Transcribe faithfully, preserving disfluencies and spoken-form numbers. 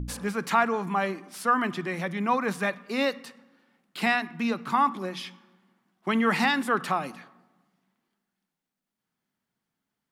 This is the title of my sermon today. Have you noticed that it can't be accomplished when your hands are tied?